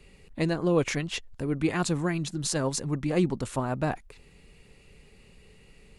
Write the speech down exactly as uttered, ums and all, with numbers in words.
In that lower trench, they would be out of range themselves and would be able to fire back.